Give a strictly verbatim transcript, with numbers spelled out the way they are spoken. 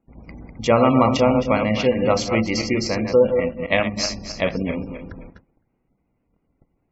Jalan Machang Financial Industry Dispute Center and Elms Avenue.